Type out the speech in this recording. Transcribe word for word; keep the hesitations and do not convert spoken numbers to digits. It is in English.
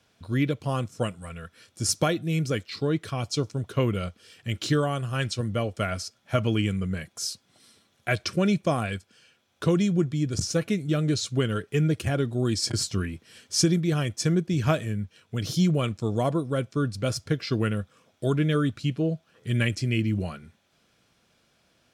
agreed upon frontrunner, despite names like Troy Kotsur from Coda and Ciarán Hinds from Belfast heavily in the mix. At twenty-five, Cody would be the second youngest winner in the category's history, sitting behind Timothy Hutton when he won for Robert Redford's Best Picture winner, Ordinary People, in nineteen eighty-one.